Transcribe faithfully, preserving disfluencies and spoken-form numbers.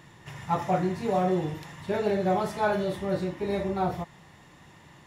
అప్పటి నుంచి వాడు చేతులకి నమస్కారం చేసుకునే శక్తి లేకుండా